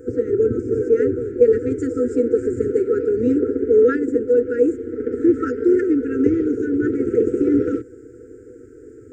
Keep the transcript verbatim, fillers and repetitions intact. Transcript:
En el bono social, que a la fecha son ciento sesenta y cuatro mil hogares en todo el país, su factura en promedio son más de seiscientos